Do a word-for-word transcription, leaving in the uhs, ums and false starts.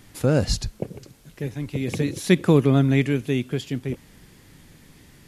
first. Okay, thank you. Yes, it's Sid Caudle. I'm leader of the Christian People.